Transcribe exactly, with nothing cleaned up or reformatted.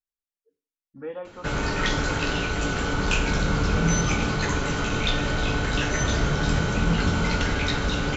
Bera aitortu